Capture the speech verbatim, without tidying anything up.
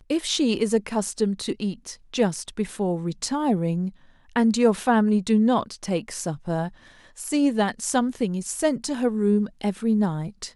If she is accustomed to eat just before retiring, and your family do not take supper, see that something is sent to her room every night.